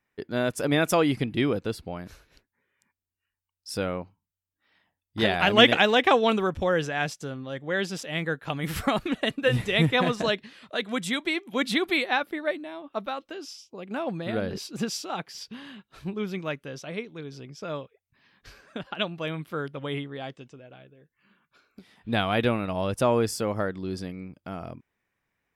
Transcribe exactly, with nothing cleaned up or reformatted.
That's I mean that's all you can do at this point. So, yeah. I, I, I like mean, it, I like how one of the reporters asked him like, "Where is this anger coming from?" And then Dan Campbell was like, "Like, would you be would you be happy right now about this? Like, no, man, right. this this sucks. Losing like this, I hate losing." So, I don't blame him for the way he reacted to that either. No, I don't at all. It's always so hard losing. Um,